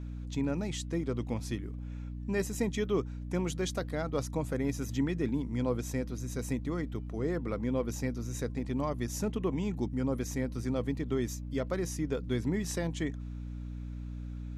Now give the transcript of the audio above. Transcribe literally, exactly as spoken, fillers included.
na esteira do concílio. Nesse sentido, temos destacado as conferências de Medellín, mil novecentos e sessenta e oito, Puebla, mil novecentos e setenta e nove, Santo Domingo, mil novecentos e noventa e dois e Aparecida, dois mil e sete,